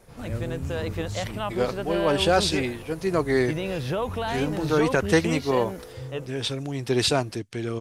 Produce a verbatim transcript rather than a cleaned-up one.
Ik vind het, uh, ik vind het echt knap. Dat, muy buen chassis. Yo entiendo que desde un punto de vista técnico debe ser muy interesante, pero